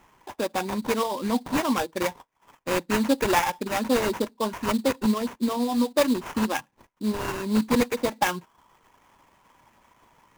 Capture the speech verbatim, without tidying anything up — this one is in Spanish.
pero también quiero, no quiero malcriar. Eh, pienso que la crianza debe ser consciente y no es, no, no permisiva, ni, ni tiene que ser tan